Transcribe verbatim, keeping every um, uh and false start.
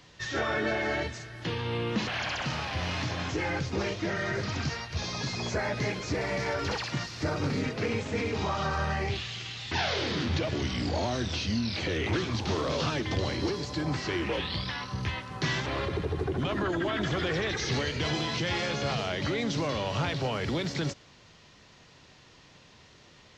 Charlotte, Jeff Blinker, Traffic Jam, W B C Y. W R Q K, Greensboro, High Point, Winston-Salem. Number one for the hits, where W K S I, Greensboro, High Point, Winston.